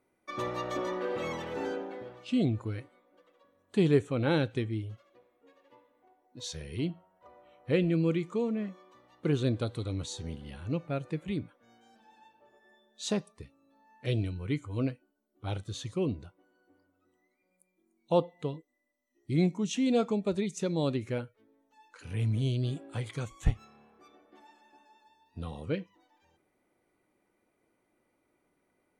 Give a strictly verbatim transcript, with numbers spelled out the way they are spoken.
cinque. Telefonatevi. sei. Ennio Morricone, presentato da Massimiliano, parte prima. sette. Ennio Morricone, parte seconda. otto. In cucina con Patrizia Modica, cremini al caffè. nove.